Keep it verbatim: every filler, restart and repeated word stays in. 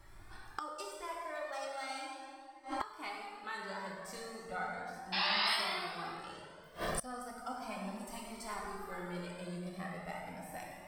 Oh, it's that girl, Lay. Okay, mind you, I have two daughters, one seven, one eight. So I was like, okay, let me take your child for a minute and you can have it back in a second.